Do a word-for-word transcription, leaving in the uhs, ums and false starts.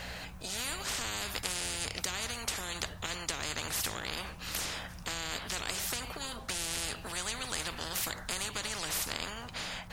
You have a dieting turned undieting story uh, that I think will be really relatable for anybody listening.